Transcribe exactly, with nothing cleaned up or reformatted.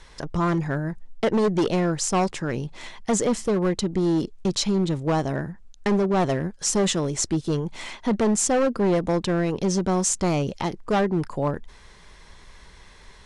upon her, it made the air sultry, as if there were to be a change of weather, and the weather, socially speaking, had been so agreeable during Isabel's stay at Gardencourt